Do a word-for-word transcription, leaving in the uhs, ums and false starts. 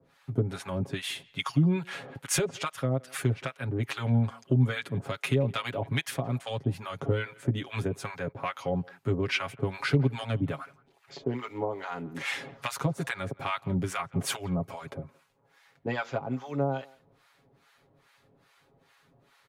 Bündnis neunzig Die Grünen, Bezirksstadtrat für Stadtentwicklung, Umwelt und Verkehr und damit auch mitverantwortlich in Neukölln für die Umsetzung der Parkraumbewirtschaftung. Schönen guten Morgen, Herr Biedermann. Schönen guten Morgen, Herr Hansen. Was kostet denn das Parken in besagten Zonen ab heute? Naja, für Anwohner